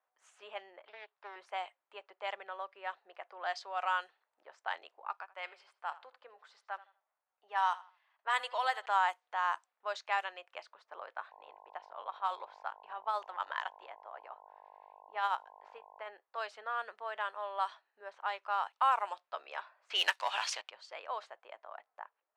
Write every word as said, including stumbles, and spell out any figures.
siihen liittyy se tietty terminologia, mikä tulee suoraan jostain niin kuin akateemisista tutkimuksista. Ja vähän niin kuin oletetaan, että voisi käydä niitä keskusteluita, niin pitäisi olla hallussa ihan valtava määrä tietoa jo. Ja sitten toisinaan voidaan olla myös aika armottomia siinä kohdassa, että jos ei ole sitä tietoa, että